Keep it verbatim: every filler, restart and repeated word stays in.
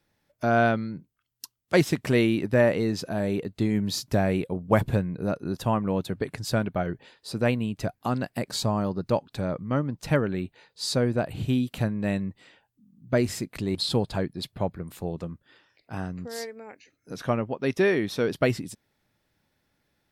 um, basically there is a doomsday weapon that the Time Lords are a bit concerned about, so they need to unexile the Doctor momentarily so that he can then basically sort out this problem for them. And pretty much that's kind of what they do. So it's basically